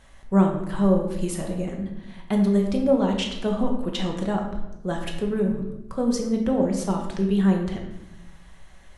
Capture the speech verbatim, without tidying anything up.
"Wrong cove," he said again, and lifting the latch to the hook which held it up, left the room, closing the door softly behind him.